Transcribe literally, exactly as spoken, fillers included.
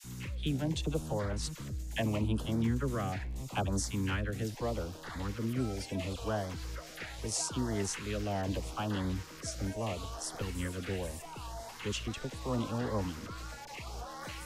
He went to the forest, and when he came near the rock, having seen neither his brother nor the mules in his way, was seriously alarmed at finding some blood spilled near the door, which he took for an ill omen.